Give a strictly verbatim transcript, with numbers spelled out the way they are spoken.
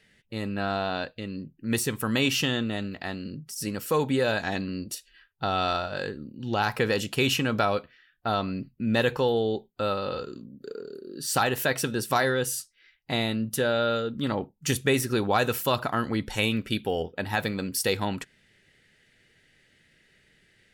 in uh, in misinformation and and xenophobia and uh, lack of education about um, medical uh, side effects of this virus. And, uh, you know, just basically, why the fuck aren't we paying people and having them stay home?